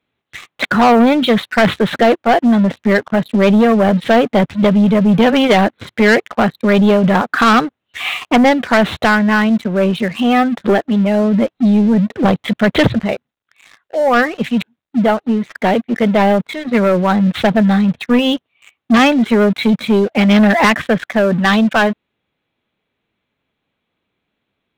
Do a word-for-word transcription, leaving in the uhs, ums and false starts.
To call in, just press the Skype button on the Spirit Quest Radio website. That's w w w dot spirit quest radio dot com. And then press star nine to raise your hand to let me know that you would like to participate. Or if you don't use Skype, you can dial two zero one, seven nine three, nine zero two two and enter access code nine five